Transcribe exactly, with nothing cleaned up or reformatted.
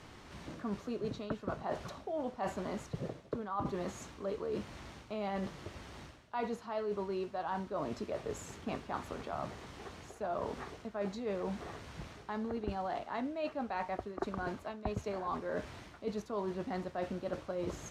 completely changed from a pe- total pessimist to an optimist lately. And I just highly believe that I'm going to get this camp counselor job. So if I do, I'm leaving L A. I may come back after the two months. I may stay longer. It just totally depends if I can get a place